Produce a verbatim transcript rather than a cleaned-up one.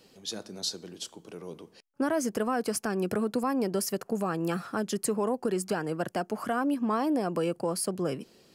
взяти на себе людську природу. Наразі тривають останні приготування до святкування, адже цього року різдвяний вертеп у храмі має неабияку особливість.